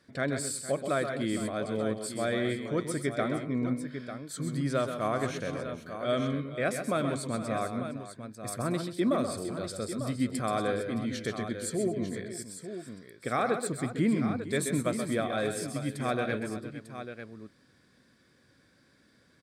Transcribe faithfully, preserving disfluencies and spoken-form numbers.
kleines Spotlight geben, also zwei kurze Gedanken zu dieser Fragestellung. Ähm, erstmal muss man sagen, es war nicht immer so, dass das Digitale in die Städte gezogen ist. Gerade zu Beginn dessen, was wir als digitale Revolution